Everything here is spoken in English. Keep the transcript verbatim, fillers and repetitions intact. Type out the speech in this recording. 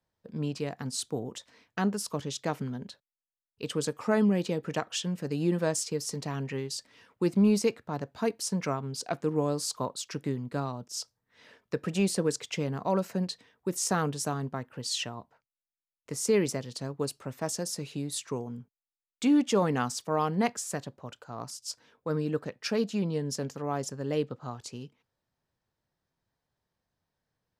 Media and Sport, and the Scottish Government. It was a Chrome Radio production for the University of St Andrews, with music by the pipes and drums of the Royal Scots Dragoon Guards. The producer was Katrina Oliphant, with sound design by Chris Sharp. The series editor was Professor Sir Hugh Strawn. Do join us for our next set of podcasts, when we look at trade unions and the rise of the Labour Party,